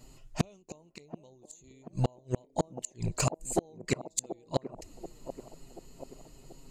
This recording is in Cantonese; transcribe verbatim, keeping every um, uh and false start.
香港警務處網絡安全及科技罪案